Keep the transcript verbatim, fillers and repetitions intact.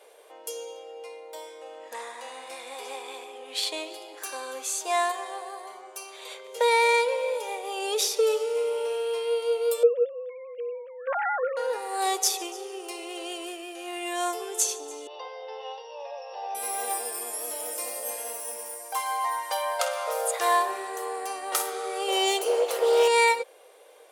来时候想飞行，去如期。